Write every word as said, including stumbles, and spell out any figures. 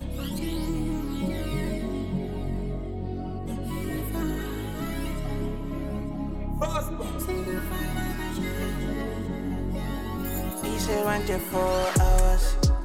He said run there for hours.